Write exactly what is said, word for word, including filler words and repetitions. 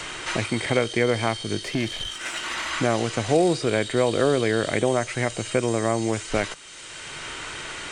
I can cut out the other half of the teeth. Now with the holes that I drilled earlier, I don't actually have to fiddle around with uh,